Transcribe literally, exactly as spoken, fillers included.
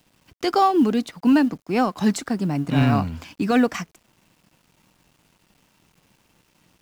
뜨거운 물을 조금만 붓고요. 걸쭉하게 만들어요. 음. 이걸로 각